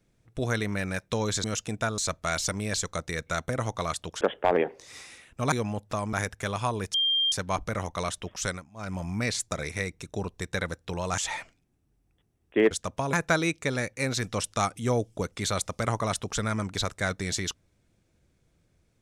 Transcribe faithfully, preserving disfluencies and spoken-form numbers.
puhelimen toisessa myöskin tällaisessa päässä mies, joka tietää perhokalastuksen. Kiitos paljon. No Lähiön, mutta on tällä hetkellä hallitseva perhokalastuksen maailman mestari Heikki Kurtti. Tervetuloa läseen. Kiitos. Lähdetään liikkeelle ensin tuosta joukkuekisasta. Perhokalastuksen M M-kisat käytiin siis